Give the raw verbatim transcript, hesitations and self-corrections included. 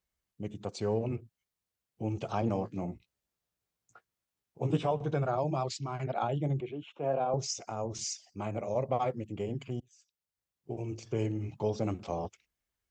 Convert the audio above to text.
Meditation und Einordnung. Und ich halte den Raum aus meiner eigenen Geschichte heraus, aus meiner Arbeit mit den Game Keys und dem Goldenen Pfad.